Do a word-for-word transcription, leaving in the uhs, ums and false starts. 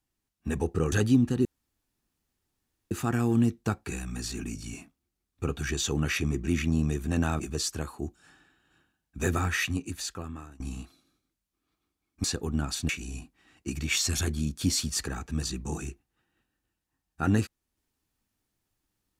Nebo prořadím tedy faraony také mezi lidi, protože jsou našimi bližními v nenávisti, ve strachu, ve vášni i v zklamání. Se od nás nečí, i když se řadí tisíckrát mezi bohy. A nech